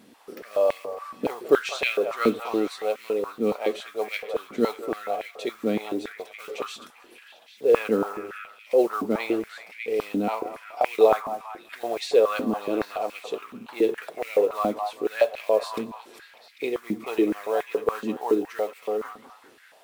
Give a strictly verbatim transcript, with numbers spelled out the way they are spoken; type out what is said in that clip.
uh, never purchased out of the drug fund, so that money will actually go back to the drug fund. I have two vans that were purchased that are older vans, and I, I would like, when we sell that money, I don't know how much it would get, but what I would like is for that to also either be put in my regular budget or the drug fund.